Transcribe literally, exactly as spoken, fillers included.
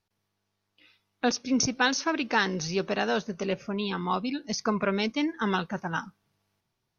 Els principals fabricants i operadors de telefonia mòbil es comprometen amb el català.